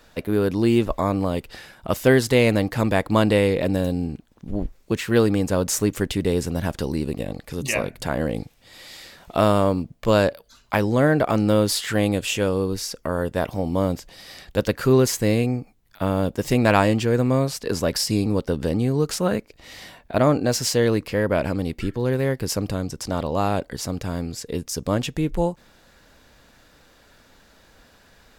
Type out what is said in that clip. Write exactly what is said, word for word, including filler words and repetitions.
Like we would leave on like a Thursday and then come back Monday, and then which really means I would sleep for two days and then have to leave again because it's yeah. like tiring. Um, but I learned on those string of shows or that whole month that the coolest thing, uh, the thing that I enjoy the most is like seeing what the venue looks like. I don't necessarily care about how many people are there because sometimes it's not a lot or sometimes it's a bunch of people.